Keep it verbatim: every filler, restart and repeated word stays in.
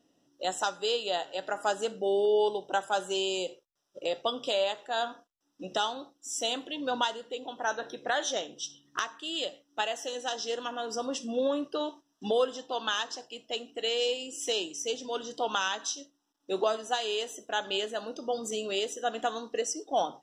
Essa aveia é para fazer bolo, para fazer é, panqueca. Então, sempre meu marido tem comprado aqui pra gente. Aqui, parece um exagero, mas nós usamos muito molho de tomate. Aqui tem três, seis, seis molhos de tomate. Eu gosto de usar esse pra mesa, é muito bonzinho esse. Também tá dando preço em conta.